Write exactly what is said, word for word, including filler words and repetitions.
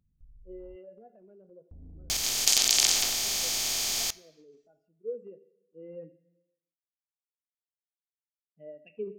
Знаєте, в мене було так. У мене були старші друзі. Таким